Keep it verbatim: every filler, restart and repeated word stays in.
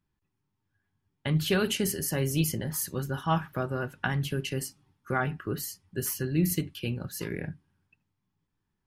Antiochus Cyzicenus was the half-brother of Antiochus Grypus, the Seleucid king of Syria.